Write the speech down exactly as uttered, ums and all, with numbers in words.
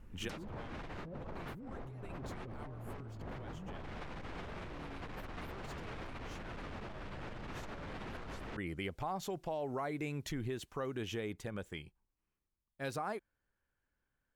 just before getting to our first question. First three, the Apostle Paul writing to his protege Timothy. As I